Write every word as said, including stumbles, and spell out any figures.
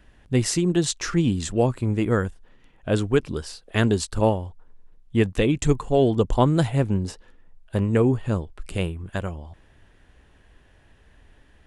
They seemed as trees walking the earth, as witless and as tall, yet they took hold upon the heavens, and no help came at all.